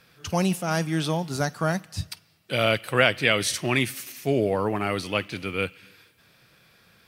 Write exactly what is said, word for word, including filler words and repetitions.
twenty-five years old, is that correct? Uh, correct, yeah. I was twenty-four when I was elected to the